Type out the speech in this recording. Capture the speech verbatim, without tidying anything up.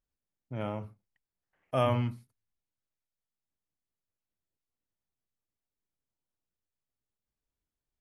Ja. Ähm,